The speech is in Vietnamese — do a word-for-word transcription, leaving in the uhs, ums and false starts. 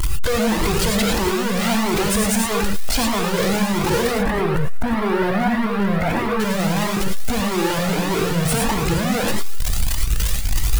Tôi nhận được trong những tối mười hai người đã rơi sau, trong lòng nghệ nhân mình dễ lên buồn, nhưng người làm năm mươi mình đã yêu nhiều năm, nhưng người làm nghệ hội mình vô cùng tín nhiệm.